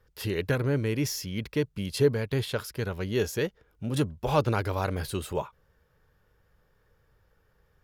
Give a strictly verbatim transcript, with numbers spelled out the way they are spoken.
Theatre میں میری set کے پیچھے بیٹھے شخص کے رویے سے مجھے بہت ناگوار محسوس ہوا۔